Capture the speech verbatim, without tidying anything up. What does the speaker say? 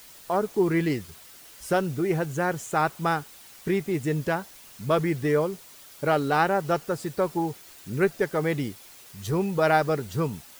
अर्को रिलिज सन् दुई हजार सातमा प्रीति जिन्टा, बबी देओल र लारा दत्तसितको नृत्य कमेडी झुम बराबर झुम